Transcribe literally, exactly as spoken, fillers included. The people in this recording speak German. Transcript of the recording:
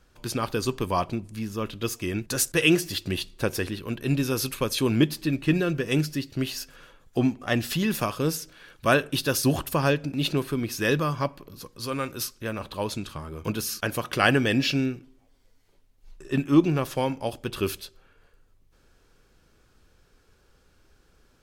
bis nach der Suppe warten. Wie sollte das gehen? Das beängstigt mich tatsächlich. Und in dieser Situation mit den Kindern beängstigt mich um ein Vielfaches, weil ich das Suchtverhalten nicht nur für mich selber habe, sondern es ja nach draußen trage. Und es einfach kleine Menschen in irgendeiner Form auch betrifft.